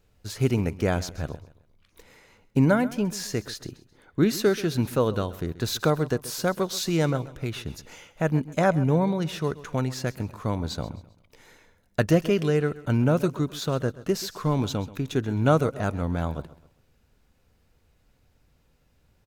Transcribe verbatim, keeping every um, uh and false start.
was hitting the gas pedal. In nineteen sixty, researchers in Philadelphia discovered that several C M L patients had an abnormally short twenty-second chromosome. A decade later, another group saw that this chromosome featured another abnormality.